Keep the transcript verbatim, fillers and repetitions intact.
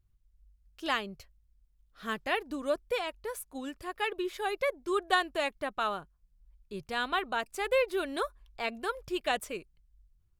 Client, হাঁটার দূরত্বে একটা স্কুল থাকার বিষয়টা দুর্দান্ত একটা পাওয়া। এটা আমার বাচ্চাদের জন্য একদম ঠিক আছে।